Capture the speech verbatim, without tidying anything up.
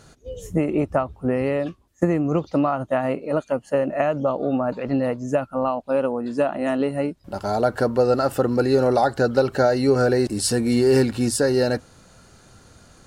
sidii ita kuleeyeen sidii murugta maartay ay ila qaybsadeen aad baa u mahad celinaya jazaakallahu khayr wa jazaa ayaan leeyahay dhaqaale ka badan afar milyan oo lacagta dalka ayuu helay isagii ehelkiisa ayaana